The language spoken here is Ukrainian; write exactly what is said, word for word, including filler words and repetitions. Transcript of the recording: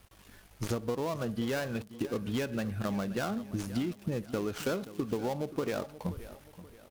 Заборона діяльності об'єднань громадян здійснюється лише в судовому порядку.